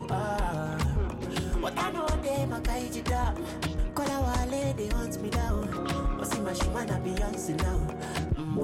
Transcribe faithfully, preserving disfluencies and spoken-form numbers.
Ah, what I know them a kaiji down. Call our lady, they hunt me down. But see my shimana Beyonce now. Mm,